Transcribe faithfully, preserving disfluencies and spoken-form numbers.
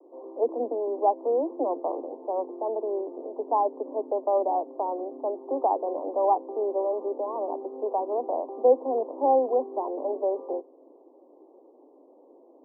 It can be recreational boating. So if somebody decides to take their boat out from, from Skugog and go up to the Lindsay Dam and up the Skugog River, they can carry with them invasive